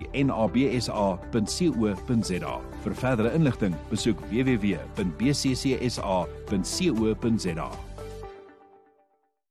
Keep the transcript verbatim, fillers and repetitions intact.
n a b s a punt co punt z a. Vir verdere inligting besoek w w w punt b c c s a punt co punt z a.